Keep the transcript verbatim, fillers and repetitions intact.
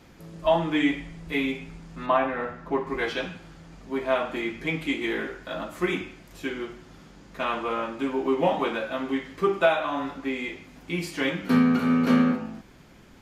On the A minor chord progression, we have the pinky here uh, free to kind of uh, do what we want with it, and we put that on the E string,